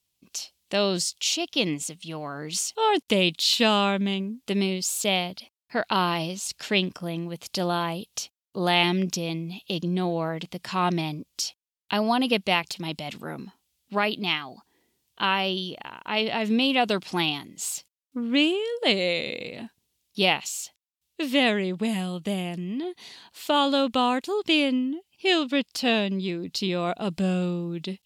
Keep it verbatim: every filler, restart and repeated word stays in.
Those chickens of yours." "Aren't they charming?" the moose said, her eyes crinkling with delight. Lambton ignored the comment. "I want to get back to my bedroom. Right now. I, I, I've made other plans." "Really?" "Yes." "Very well, then. Follow Bartleby. He'll return you to your abode."